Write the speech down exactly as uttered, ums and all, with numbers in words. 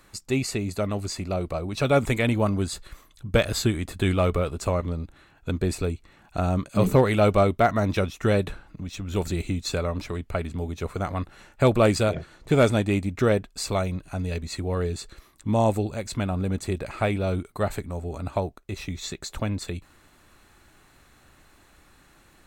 D C's done obviously Lobo, which I don't think anyone was better suited to do Lobo at the time than than Bisley. Um, mm. Authority Lobo, Batman Judge Dredd, which was obviously a huge seller. I'm sure he paid his mortgage off with that one. Hellblazer, yeah. two thousand A D did Dredd, Slain, and the A B C Warriors. Marvel, X-Men Unlimited, Halo, graphic novel, and Hulk issue six twenty.